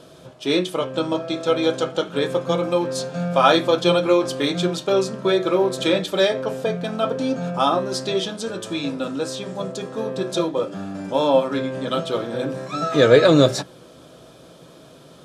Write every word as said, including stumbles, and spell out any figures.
Change Frachtan Monty Terry at Doctor Grey for current notes. Five for John Groats, Peachum Spells and Quaker Roads. Change for Ecclefechan and Aberdeen. All the stations in between, unless you want to go to Toba. Oh, really, you're not joining in? Yeah, right, I'm not.